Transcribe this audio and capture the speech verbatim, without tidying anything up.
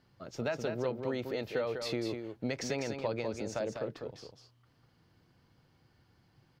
So that's, so that's a real a real brief, brief intro, intro to mixing, mixing and plugins inside, inside of Pro Tools. Pro Tools.